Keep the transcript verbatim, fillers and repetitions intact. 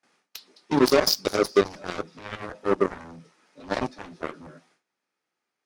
He was also the husband of Mayor Oberon, a longtime partner.